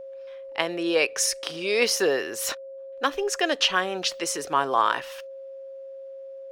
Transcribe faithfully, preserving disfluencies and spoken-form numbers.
And the excuses. Nothing's going to change. This is my life.